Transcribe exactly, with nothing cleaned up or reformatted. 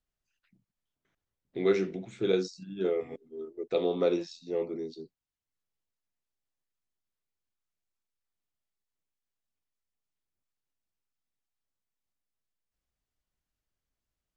Donc, moi, j'ai beaucoup fait l'Asie, euh, notamment Malaisie, Indonésie.